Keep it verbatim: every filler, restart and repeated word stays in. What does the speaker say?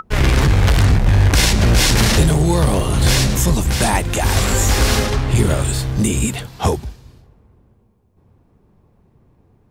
In a world full of bad guys, heroes need hope.